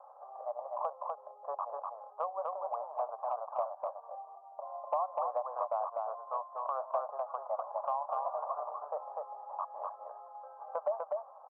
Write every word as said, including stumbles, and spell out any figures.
And we put, put good news. Though lifting weights has a ton of benefits, body weight exercises are still super effective for getting stronger and improving fitness year to year. The best, the best